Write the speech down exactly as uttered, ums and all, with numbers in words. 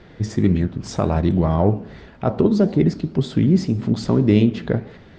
recebimento de salário igual a todos aqueles que possuíssem função idêntica